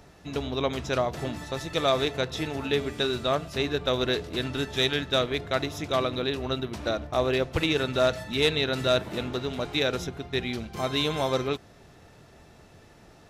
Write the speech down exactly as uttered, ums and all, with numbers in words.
மீண்டும் முதலமைச்சராக்கும் சசிகலாவை கட்சியின் உள்ளே விட்டதுதான் செய்த தவறு என்று ஜெயலலிதாவை கடைசி காலங்களில் உணர்ந்து விட்டார். அவர் எப்படி இறந்தார், ஏன் இறந்தார் என்பது மத்திய அரசுக்கு தெரியும். அதையும் அவர்கள்